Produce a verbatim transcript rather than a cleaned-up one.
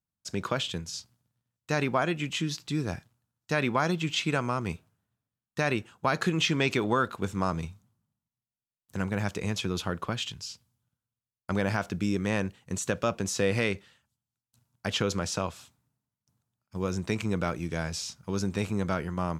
me questions. Daddy, why did you choose to do that? Daddy, why did you cheat on mommy? Daddy, why couldn't you make it work with mommy? And I'm going to have to answer those hard questions. I'm going to have to be a man and step up and say, hey, I chose myself. I wasn't thinking about you guys. I wasn't thinking about your mom.